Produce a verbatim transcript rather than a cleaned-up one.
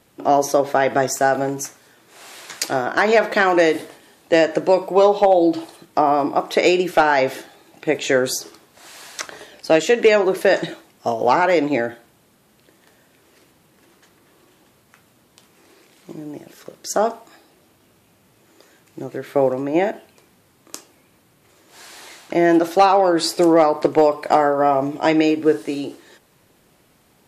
also five by sevens. Uh, I have counted that the book will hold um, up to eighty-five pictures. So I should be able to fit a lot in here. And that flips up. Another photo mat. And the flowers throughout the book are um, I made with the